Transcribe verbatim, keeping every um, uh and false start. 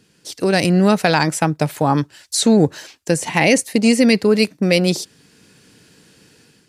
oder in nur verlangsamter Form zu. Das heißt, für diese Methodik, wenn ich